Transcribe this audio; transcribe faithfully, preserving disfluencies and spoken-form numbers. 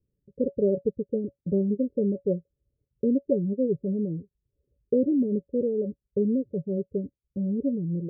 Sticker പ്രവർത്തിപ്പിക്കാൻ ബാങ്കിൽ ചെന്നപ്പോൾ എനിക്ക് ആകെ വിഷമമായി. ഒരു മണിക്കൂറോളം എന്നെ സഹായിക്കാൻ ആരും വന്നില്ല.